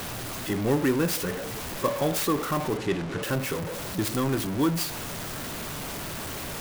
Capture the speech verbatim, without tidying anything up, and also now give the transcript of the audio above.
A more realistic, but also complicated potential is known as Wood's